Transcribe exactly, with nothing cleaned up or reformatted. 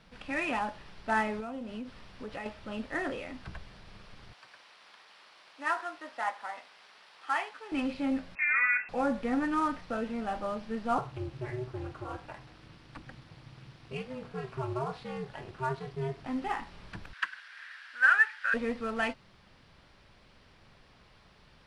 carried out by Ronnie, which I explained earlier. Now comes the sad part. High inclination or dermal exposure levels result in certain clinical effects. These include convulsions, unconsciousness, and death. Low exposures will likely